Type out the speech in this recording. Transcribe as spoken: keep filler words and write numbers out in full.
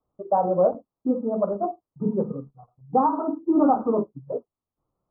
त्यो कार्य भयो त्यो के भनेको द्वितीय स्रोत जहाँ पनि तीनवटा स्रोत हुन्छ